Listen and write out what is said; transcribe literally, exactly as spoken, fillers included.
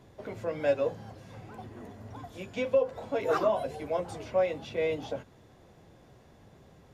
Looking for a medal. You give up quite a lot if you want to try and change the